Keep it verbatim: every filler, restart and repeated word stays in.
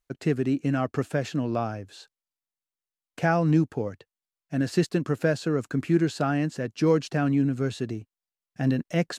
activity in our professional lives. Cal Newport, an assistant professor of computer science at Georgetown University and an ex